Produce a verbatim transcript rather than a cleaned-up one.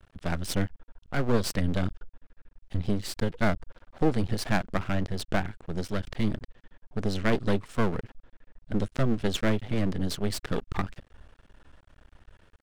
Vavasor, I will stand up." And he stood up, holding his hat behind his back with his left hand, with his right leg forward, and the thumb of his right hand in his waistcoat pocket.